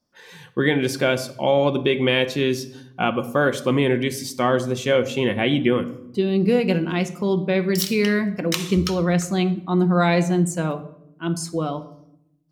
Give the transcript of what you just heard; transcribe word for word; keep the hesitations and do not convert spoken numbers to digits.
We're going to discuss all the big matches. Uh, but first, let me introduce the stars of the show. Sheena, how you doing? Doing good. Got an ice cold beverage here. Got a weekend full of wrestling on the horizon, so I'm swell.